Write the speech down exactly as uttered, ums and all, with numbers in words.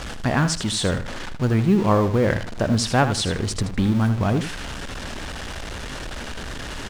I ask you, sir, whether you are aware that Miss Vavasor is to be my wife?"